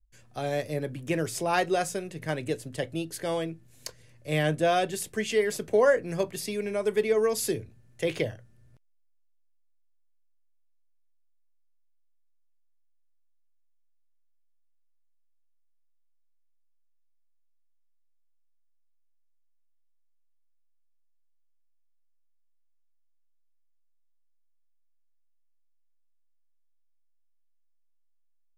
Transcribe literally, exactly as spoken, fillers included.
uh, and a beginner slide lesson to kind of get some techniques going. And uh, just appreciate your support and hope to see you in another video real soon. Take care.